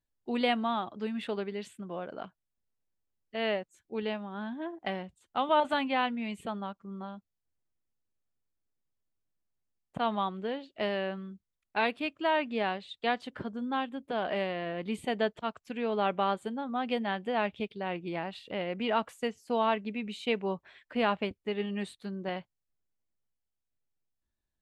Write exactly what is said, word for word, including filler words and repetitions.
Ulema. Duymuş olabilirsin bu arada. Evet. Ulema. Aha, evet. Ama bazen gelmiyor insanın aklına. Tamamdır. Eee, erkekler giyer. Gerçi kadınlarda da eee, lisede taktırıyorlar bazen ama genelde erkekler giyer. Eee, bir aksesuar gibi bir şey bu kıyafetlerin üstünde.